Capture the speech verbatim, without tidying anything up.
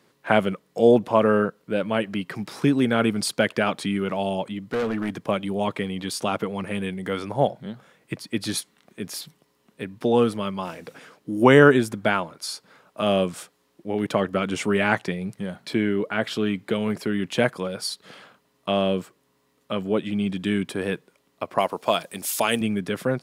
have an old putter that might be completely not even spec'd out to you at all. You barely read the putt. You walk in, you just slap it one-handed, and it goes in the hole. Yeah. It's it just it's it blows my mind. Where is the balance of what we talked about, just reacting yeah. to actually going through your checklist of of what you need to do to hit a proper putt and finding the difference?